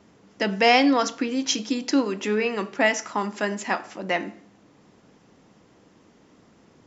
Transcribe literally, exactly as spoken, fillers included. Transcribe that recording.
The band was pretty cheeky too during a press conference held for them